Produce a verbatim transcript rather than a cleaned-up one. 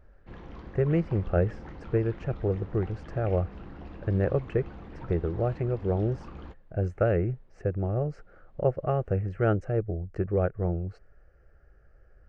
their meeting place to be the chapel of the Brutus Tower, and their object to be the righting of wrongs, as they, said Miles, of Arthur his Round Table did right wrongs.